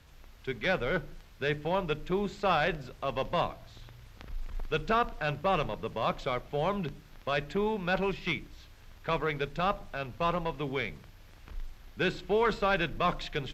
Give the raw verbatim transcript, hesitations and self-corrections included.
Together, they form the two sides of a box. The top and bottom of the box are formed by two metal sheets covering the top and bottom of the wing. This four-sided box construction